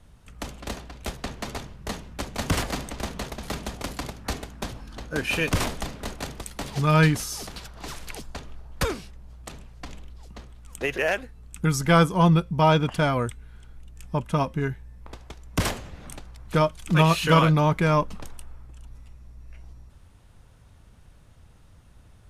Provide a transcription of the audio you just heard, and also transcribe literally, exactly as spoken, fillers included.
Oh shit. Nice. They dead? There's the guys on the by the tower. Up top here. Got knock, got a knockout.